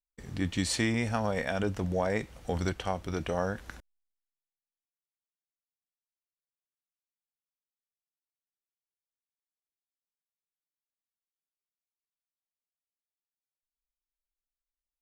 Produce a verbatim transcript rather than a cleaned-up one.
Did you see how I added the white over the top of the dark?